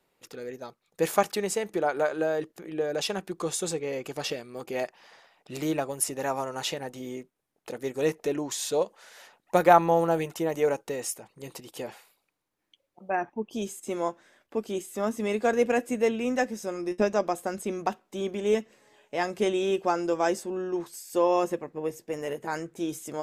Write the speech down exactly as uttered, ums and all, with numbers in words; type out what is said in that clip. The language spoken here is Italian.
dirti la verità. Per farti un esempio, la, la- la- il- il- la cena più costosa che, che facemmo, che lì la consideravano una cena di, tra virgolette, lusso, pagammo una ventina di euro a testa, niente di che. Vabbè, pochissimo, pochissimo. Sì, mi ricordo i prezzi dell'India che sono di solito abbastanza imbattibili e anche lì quando vai sul lusso, se proprio vuoi spendere tantissimo,